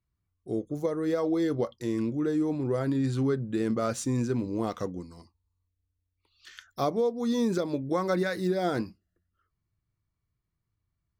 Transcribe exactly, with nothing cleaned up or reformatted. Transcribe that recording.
okuva lwe yaweebwa engule y'omulwanirizi w'eddembe asinze mu mwaka guno. Ab'obuyinza mu ggwanga lya Iran